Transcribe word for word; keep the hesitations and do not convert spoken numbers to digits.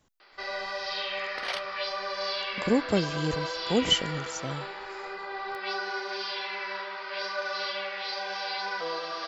группа вирус больше нельзя.